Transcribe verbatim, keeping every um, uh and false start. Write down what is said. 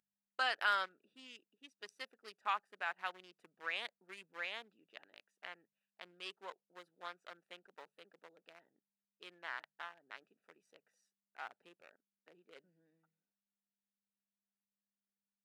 But, um, he he specifically talks about how we need to brand rebrand eugenics and and make what was once unthinkable thinkable again in that uh, nineteen forty-six uh, paper that he did. Mhm.